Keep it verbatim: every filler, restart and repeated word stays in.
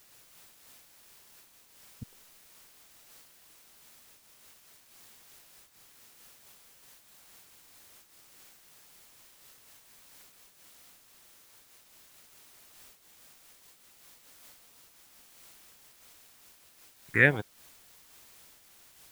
جامد.